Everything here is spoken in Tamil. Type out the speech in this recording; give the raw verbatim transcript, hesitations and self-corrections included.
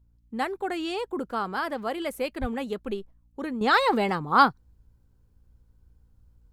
நன்கொடையே குடுக்காம அத வரில சேக்கணும்னா எப்படி? ஒரு நியாயம் வேணாமா?